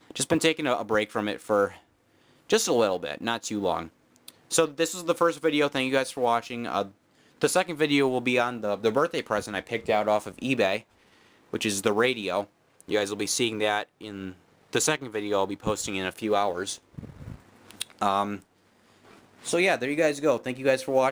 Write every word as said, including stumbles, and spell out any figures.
Just been taking a, a break from it for just a little bit, not too long. So this was the first video. Thank you guys for watching. Uh, the second video will be on the, the birthday present I picked out off of eBay, which is the radio. You guys will be seeing that in the second video I'll be posting in a few hours. Um, so yeah, there you guys go. Thank you guys for watching.